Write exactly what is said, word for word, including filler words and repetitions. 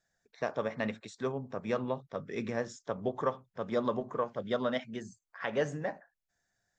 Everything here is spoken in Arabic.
لأ، طب إحنا نفكس لهم، طب يالّا، طب اجهز، طب بُكرة، طب يالّا بُكرة، طب يالّا نحجز، حجزنا